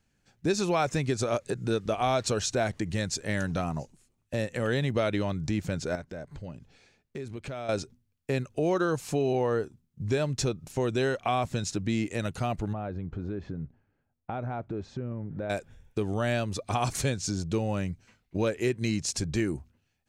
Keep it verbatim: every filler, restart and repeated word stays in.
This is why I think it's uh, the the odds are stacked against Aaron Donald or anybody on defense at that point, is because in order for them to for their offense to be in a compromising position, I'd have to assume that the Rams' offense is doing what it needs to do.